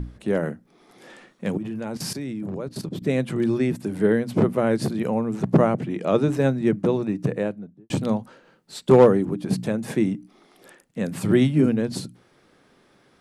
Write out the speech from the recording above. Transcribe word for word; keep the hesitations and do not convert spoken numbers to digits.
backyard. And we do not see what substantial relief the variance provides to the owner of the property, other than the ability to add an additional story, which is ten feet, and three units